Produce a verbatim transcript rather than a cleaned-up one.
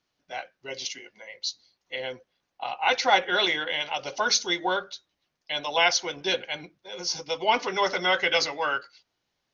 that registry of names. And uh, I tried earlier, and uh, the first three worked, and the last one didn't. And the one for North America doesn't work.